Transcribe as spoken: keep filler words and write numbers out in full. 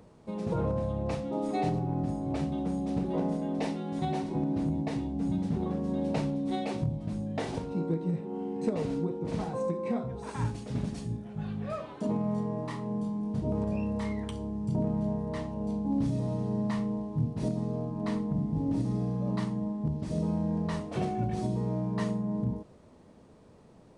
Keep your toe with the plastic cups.